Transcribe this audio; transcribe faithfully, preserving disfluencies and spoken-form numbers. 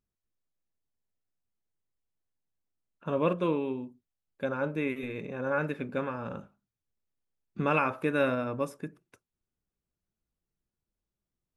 انا برضو كان عندي، يعني انا عندي في الجامعة ملعب كده باسكت.